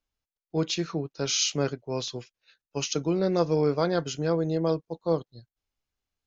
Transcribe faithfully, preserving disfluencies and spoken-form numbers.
"Ucichł też szmer głosów; poszczególne nawoływania brzmiały niemal pokornie."